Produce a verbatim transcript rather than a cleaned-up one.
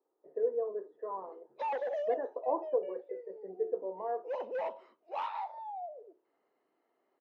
Ithuriel is strong. Let us also worship this invisible marvel.